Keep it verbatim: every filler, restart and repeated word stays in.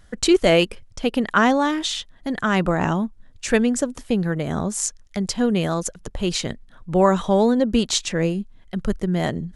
For toothache, take an eyelash, an eyebrow, trimmings of the fingernails, and toenails of the patient. Bore a hole in a beech tree and put them in.